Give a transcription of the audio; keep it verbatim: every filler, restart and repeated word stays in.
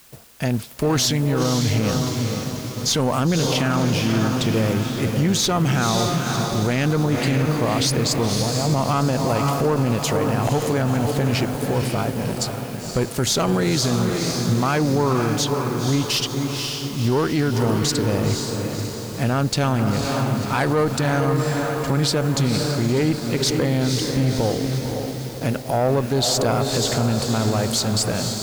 and forcing your own hand. So I'm going to challenge you today. If you somehow randomly came across this little one, I'm, I'm at like four minutes right now. Hopefully I'm going to finish it before five minutes. But for some reason, my words reached your eardrums today. And I'm telling you, I wrote down twenty seventeen, create, expand, be bold. And all of this stuff has come into my life since then.